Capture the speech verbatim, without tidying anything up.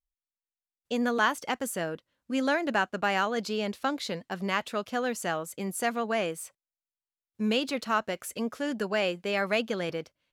In the last episode, we learned about the biology and function of natural killer cells in several ways. Major topics include the way they are regulated,